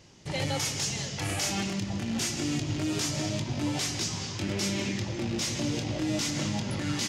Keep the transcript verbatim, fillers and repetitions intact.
Stand up again.